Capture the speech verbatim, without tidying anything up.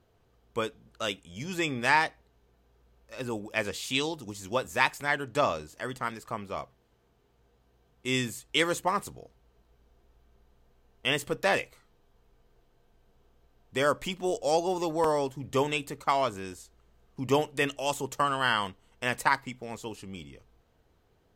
But like using that as a as a shield, which is what Zack Snyder does every time this comes up, is irresponsible. And it's pathetic. There are people all over the world who donate to causes who don't then also turn around and attack people on social media.